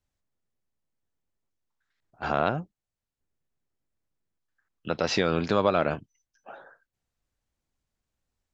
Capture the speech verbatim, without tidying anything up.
Ajá. Natación, última palabra.